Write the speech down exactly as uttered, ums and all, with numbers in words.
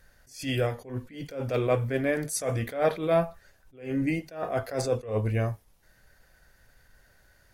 Zia, colpita dall'avvenenza di Carla, la invita a casa propria.